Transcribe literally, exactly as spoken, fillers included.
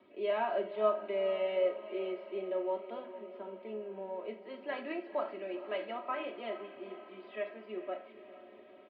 Yeah, a job that is in the water. It's something more. It's it's like doing sports, you know. It's like you're tired. Yes, it it, it stresses you, but